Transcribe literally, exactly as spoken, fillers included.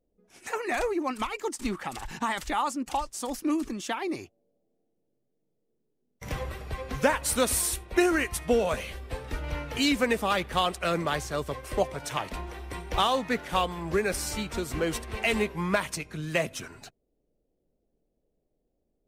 Oh no, you want my goods, newcomer. I have jars and pots all smooth and shiny. That's the spirit, boy! Even if I can't earn myself a proper title, I'll become Rinascita's most enigmatic legend.